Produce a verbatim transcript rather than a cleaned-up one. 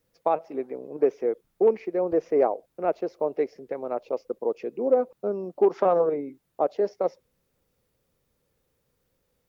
spațiile de unde se pun și de unde se iau. În acest context suntem în această procedură. În cursul anului acesta